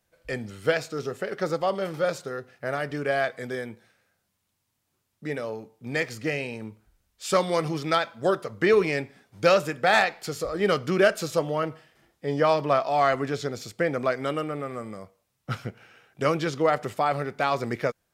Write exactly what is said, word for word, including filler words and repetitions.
investors are fair. Because if I'm an investor and I do that, and then, you know, next game, someone who's not worth a billion does it back to, you know, do that to someone, and y'all be like, all right, we're just going to suspend them. Like, no, no, no, no, no, no. Don't just go after five hundred thousand because